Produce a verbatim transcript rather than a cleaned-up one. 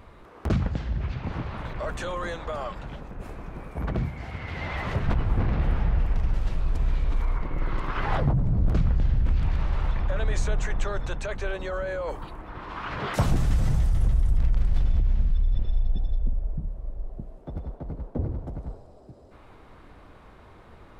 Artillery inbound. Enemy sentry turret detected in your A O.